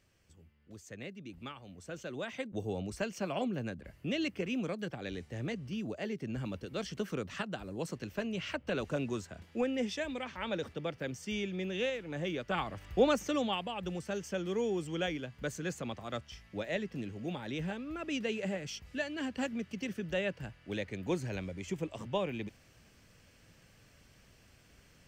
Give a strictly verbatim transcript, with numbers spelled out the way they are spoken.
والسنة دي بيجمعهم مسلسل واحد وهو مسلسل عملة نادرة. نيللي كريم ردت على الاتهامات دي وقالت إنها ما تقدرش تفرض حد على الوسط الفني حتى لو كان جوزها، وإن هشام راح عمل اختبار تمثيل من غير ما هي تعرف، ومثلوا مع بعض مسلسل روز وليلى بس لسه ما اتعرضش. وقالت إن الهجوم عليها ما بيضايقهاش لأنها اتهاجمت كتير في بداياتها، ولكن جوزها لما بيشوف الأخبار اللي